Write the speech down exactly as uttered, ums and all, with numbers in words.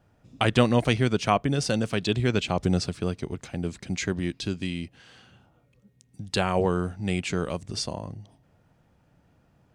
I don't know if I hear the choppiness, and if I did hear the choppiness, I feel like it would kind of contribute to the dour nature of the song.